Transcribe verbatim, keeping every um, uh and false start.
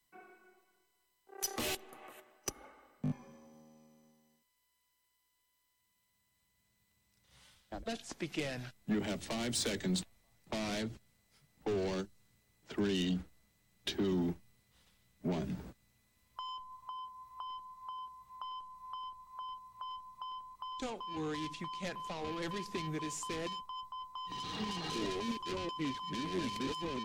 Let's begin. You have five seconds. Five, four, three, two, one. Don't worry if you can't follow everything that is said.